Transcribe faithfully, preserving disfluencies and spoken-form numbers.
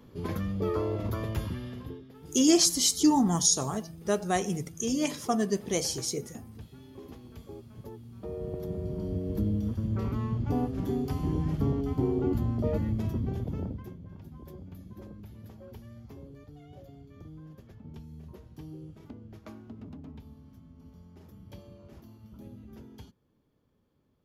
Earste stjoerman seit dat wy yn it each fan de depressie sitte.